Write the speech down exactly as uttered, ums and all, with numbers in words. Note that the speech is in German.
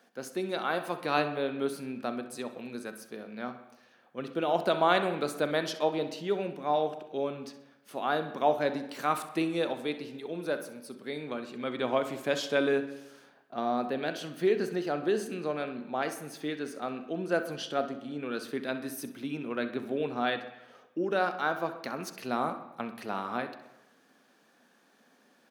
dass Dinge einfach gehalten werden müssen, damit sie auch umgesetzt werden. Ja? Und ich bin auch der Meinung, dass der Mensch Orientierung braucht und vor allem braucht er die Kraft, Dinge auch wirklich in die Umsetzung zu bringen, weil ich immer wieder häufig feststelle, äh, den Menschen fehlt es nicht an Wissen, sondern meistens fehlt es an Umsetzungsstrategien oder es fehlt an Disziplin oder Gewohnheit oder einfach ganz klar an Klarheit.